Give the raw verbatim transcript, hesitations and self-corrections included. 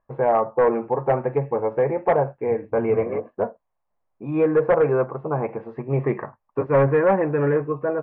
O sea, todo lo importante que fue esa serie para que él saliera en esta. Y el desarrollo de personaje que eso significa. Entonces, a veces a la gente no les gustan las